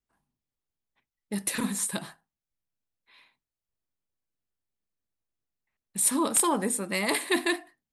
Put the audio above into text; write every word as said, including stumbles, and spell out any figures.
やってました。そう、そうですね。